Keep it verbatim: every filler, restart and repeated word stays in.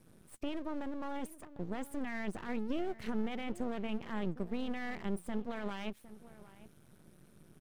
Sustainable Minimalist listeners, are you committed to living a greener and simpler life?